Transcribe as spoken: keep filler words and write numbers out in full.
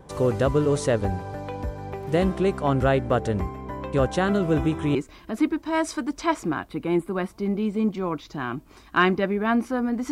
code double oh seven. Then click on right button. Your channel will be created as he prepares for the test match against the West Indies in Georgetown. I'm Debbie Ransom and this